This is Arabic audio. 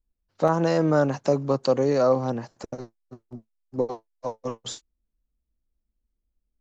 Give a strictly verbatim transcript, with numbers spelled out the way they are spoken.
فاحنا يا اما هنحتاج بطارية او هنحتاج باور